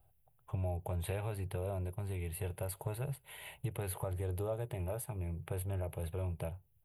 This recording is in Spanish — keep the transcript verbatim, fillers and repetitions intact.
como consejos y todo de dónde conseguir ciertas cosas. Y pues cualquier duda que tengas también pues me la puedes preguntar.